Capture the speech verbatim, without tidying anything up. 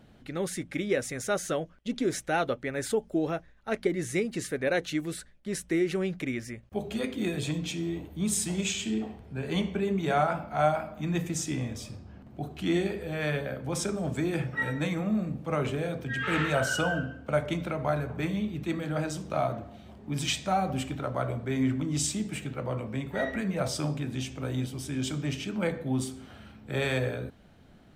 que não se cria a sensação de que o Estado apenas socorra aqueles entes federativos que estejam em crise. Por que que a gente insiste, né, em premiar a ineficiência? Porque é, você não vê é, nenhum projeto de premiação para quem trabalha bem e tem melhor resultado. Os estados que trabalham bem, os municípios que trabalham bem, qual é a premiação que existe para isso? Ou seja, se eu destino o recurso... É,